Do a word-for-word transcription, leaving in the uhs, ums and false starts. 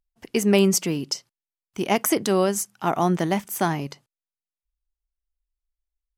is Main Street. The exit doors are on the left side.